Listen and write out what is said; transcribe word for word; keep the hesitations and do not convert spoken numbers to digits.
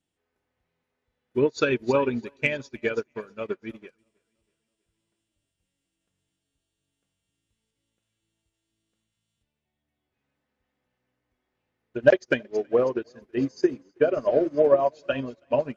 We'll save welding the cans together for another video. The next thing we'll weld is in D C. We've got an old wore out stainless boning